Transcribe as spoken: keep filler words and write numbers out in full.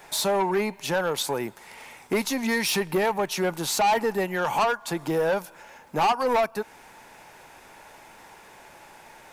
So reap generously. Each of you should give what you have decided in your heart to give, not reluctant.